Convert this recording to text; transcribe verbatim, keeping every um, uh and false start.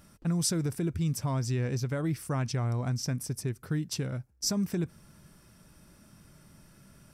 And also the Philippine tarsier is a very fragile and sensitive creature. Some Philippine